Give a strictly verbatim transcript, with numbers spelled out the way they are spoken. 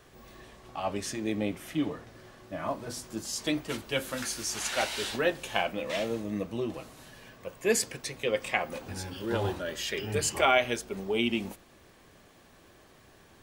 Obviously they made fewer. Now this distinctive difference is it's got this red cabinet rather than the blue one. But this particular cabinet is in really nice shape. This guy has been waiting